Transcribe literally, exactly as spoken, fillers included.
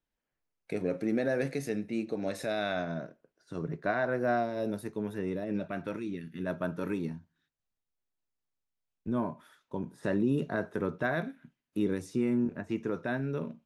que fue la primera vez que sentí como esa sobrecarga, no sé cómo se dirá, en la pantorrilla, en la pantorrilla. No, com- salí a trotar y recién así trotando.